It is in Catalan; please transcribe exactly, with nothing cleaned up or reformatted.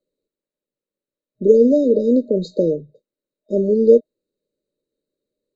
Brolla gran i constant, amb un llec